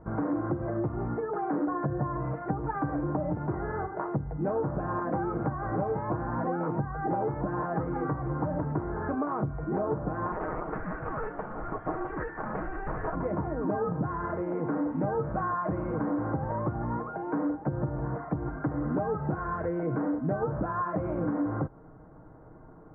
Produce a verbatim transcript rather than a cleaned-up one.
Nobody, nobody, nobody. Come on, nobody. Yeah, nobody, nobody. Nobody, nobody.